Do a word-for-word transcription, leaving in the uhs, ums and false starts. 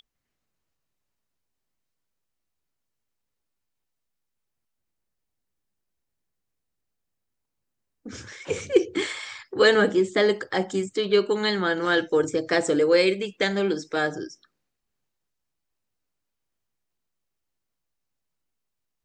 Bueno, aquí está, el- aquí estoy yo con el manual, por si acaso. Le voy a ir dictando los pasos.